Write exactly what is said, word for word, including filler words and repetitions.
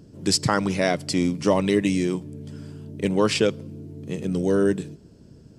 this time we have to draw near to you in worship, in the word,